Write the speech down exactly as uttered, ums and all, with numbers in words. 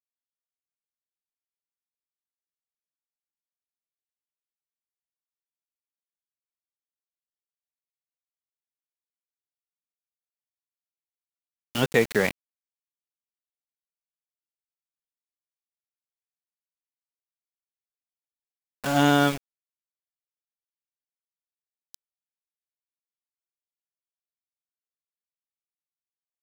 Okay, great. Um,